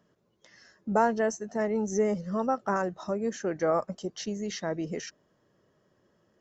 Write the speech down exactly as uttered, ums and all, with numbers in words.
برجسته‌ترین ذهنها و قلبهای شجاع که چیزی شبیه